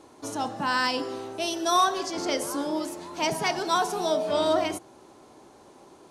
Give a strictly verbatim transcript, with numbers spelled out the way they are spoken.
Só Pai, em nome de Jesus, recebe o nosso louvor, recebe